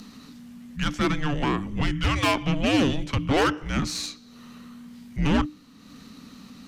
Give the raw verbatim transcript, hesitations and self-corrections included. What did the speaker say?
Get that in your mind. We do not belong to darkness, nor